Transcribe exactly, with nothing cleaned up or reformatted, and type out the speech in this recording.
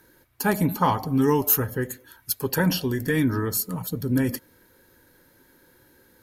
Taking part in road traffic is potentially dangerous after donating.